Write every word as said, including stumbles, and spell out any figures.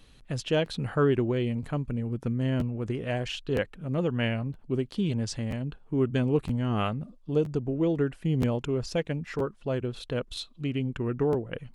As Jackson hurried away in company with the man with the ash stick, another man, with a key in his hand, who had been looking on, led the bewildered female to a second short flight of steps leading to a doorway.